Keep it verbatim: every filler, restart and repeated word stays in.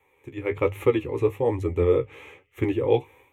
die halt gerade völlig außer Form sind. Da finde ich auch,